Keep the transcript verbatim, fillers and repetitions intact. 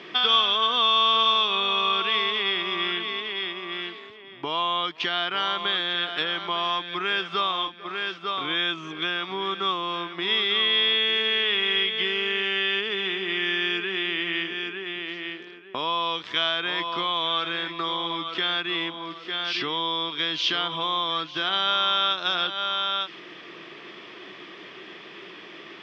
داری با کرم امام رضا رزقمونو میگیری آخر کار نوکریم شوق شهادت